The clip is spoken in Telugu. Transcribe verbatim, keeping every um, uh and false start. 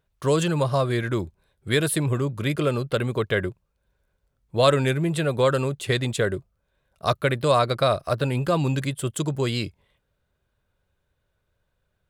ట్రోజను మహావీరుడు వీరసింహుడు గ్రీకులను తరిమికొట్టాడు. వారు నిర్మించిన గోడను ఛేదించాడు. అక్కడితో ఆగక అతను ఇంకా ముందుకి చొచ్చుకుపోయి.